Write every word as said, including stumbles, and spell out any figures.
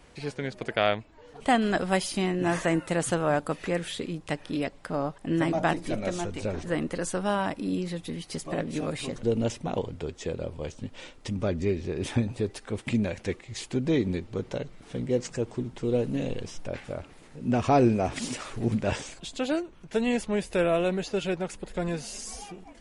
Ja się z tym nie spotykałem. Ten właśnie nas zainteresował jako pierwszy i taki jako tematyka najbardziej tematyka zainteresowała i rzeczywiście sprawdziło się. Do nas mało dociera właśnie, tym bardziej, że nie tylko w kinach takich studyjnych, bo ta węgierska kultura nie jest taka nachalna u nas. Szczerze, to nie jest mój styl, ale myślę, że jednak spotkanie z